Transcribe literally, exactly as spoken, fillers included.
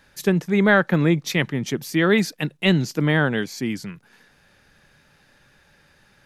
into the American League Championship Series and ends the Mariners' season.